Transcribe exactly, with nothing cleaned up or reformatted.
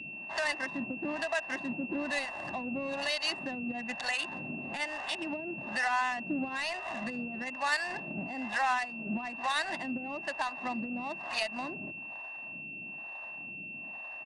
Proceed to Trudeau, but proceed to Trudeau is over, ladies, so you're a bit late. And anyone draw two wines, the red one and dry white one, and they also come from the north, Piedmont.